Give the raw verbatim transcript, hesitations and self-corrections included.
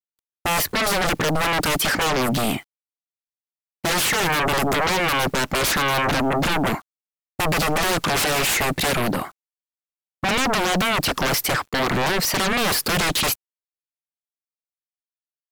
и использовали продвинутые технологии. А еще они были гуманными по отношению друг к другу и берегли окружающую природу. Много воды утекло с тех пор, но все равно история частично